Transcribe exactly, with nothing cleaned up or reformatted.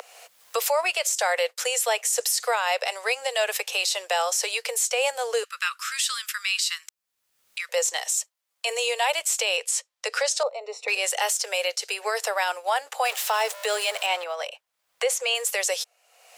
Before we get started, please like, subscribe, and ring the notification bell so you can stay in the loop about crucial information in your business. In the United States, the crystal industry is estimated to be worth around one point five billion dollars annually. This means there's a